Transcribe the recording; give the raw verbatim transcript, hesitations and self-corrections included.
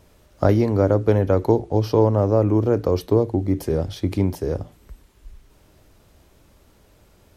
Haien garapenerako oso ona da lurra eta hostoak ukitzea, zikintzea.